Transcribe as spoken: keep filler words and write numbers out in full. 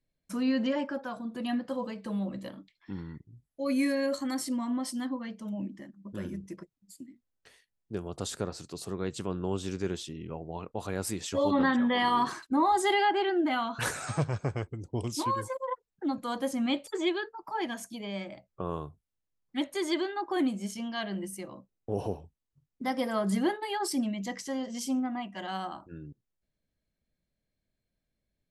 そういう出会い方は本当にやめた方がいいと思うみたいな。うん、こういう話もあんましない方がいいと思うみたいなことは言ってくるんですね。うん、でも私からするとそれが一番脳汁出るし、わかりやすい手法なんだよ。脳汁が出るんだよ。脳汁のと私めっちゃ自分の声が好きで、うん、めっちゃ自分の声に自信があるんですよ。おだけど自分の容姿にめちゃくちゃ自信がないから、うん